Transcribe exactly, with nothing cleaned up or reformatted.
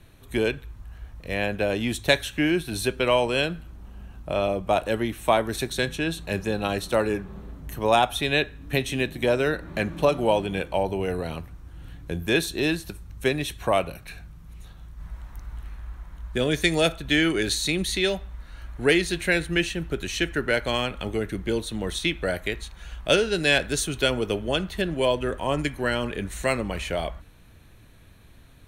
good. And uh, use Tek screws to zip it all in uh, about every five or six inches. And then I started collapsing it, pinching it together, and plug welding it all the way around. And this is the finished product. The only thing left to do is seam seal, raise the transmission, put the shifter back on. I'm going to build some more seat brackets. Other than that, this was done with a one ten welder on the ground in front of my shop.